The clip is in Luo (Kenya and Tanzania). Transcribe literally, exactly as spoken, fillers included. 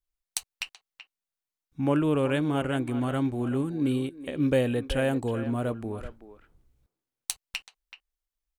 moluorore mar rangi marambulu ni mbele triangle marabuor